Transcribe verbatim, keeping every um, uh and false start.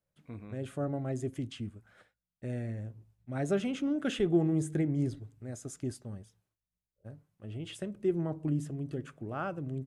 uhum. né, de forma mais efetiva. É, mas a gente nunca chegou num extremismo nessas questões. Né? A gente sempre teve uma polícia muito articulada, muito